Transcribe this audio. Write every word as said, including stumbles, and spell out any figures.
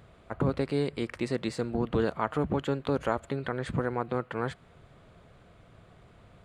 আঠেরো থেকে একত্রিশে ডিসেম্বর দু হাজার আঠেরো পর্যন্ত ড্রাফটিং ট্রান্সফারের মাধ্যমে ট্রান্স